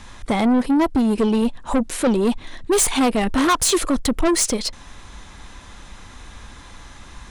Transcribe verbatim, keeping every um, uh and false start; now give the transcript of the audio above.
Then, looking up eagerly, hopefully, "Miss Heger, perhaps you forgot to post it."